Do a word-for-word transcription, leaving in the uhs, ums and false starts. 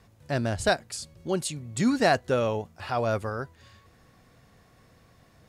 M S X. Once you do that though, however,